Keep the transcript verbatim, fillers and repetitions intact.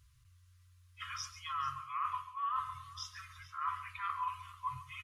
Christian Radbran wuchs in Südafrika auf und